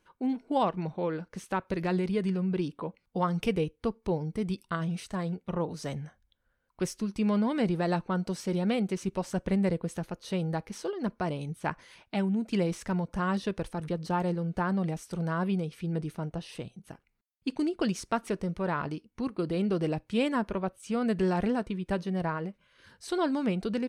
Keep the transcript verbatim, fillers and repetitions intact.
un wormhole che sta per Galleria di Lombrico, o anche detto ponte di Einstein-Rosen. Quest'ultimo nome rivela quanto seriamente si possa prendere questa faccenda, che solo in apparenza è un utile escamotage per far viaggiare lontano le astronavi nei film di fantascienza. I cunicoli spazio-temporali, pur godendo della piena approvazione della relatività generale, sono al momento delle